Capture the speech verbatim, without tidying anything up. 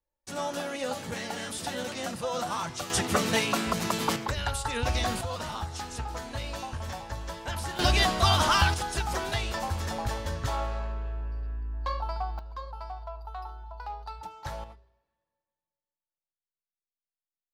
I'm still looking for the heart chick from me. I'm still looking for the heart chick from me. I'm still looking for the heart chick from me.